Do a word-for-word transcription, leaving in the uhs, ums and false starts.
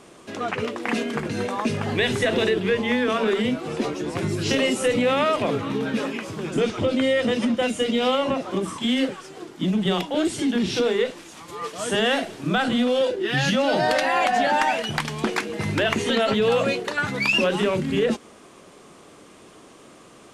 Merci à toi d'être venu, hein, Loïc. Chez les seniors, le premier résultat senior au ski, il nous vient aussi de Choé, c'est Mario Gion. Merci Mario, choisi en prix.